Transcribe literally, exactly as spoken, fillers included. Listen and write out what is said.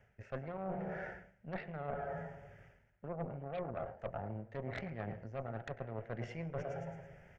فاليوم نحن رغم انه والله طبعا تاريخيا زمن الكتبة والفارسيين، بس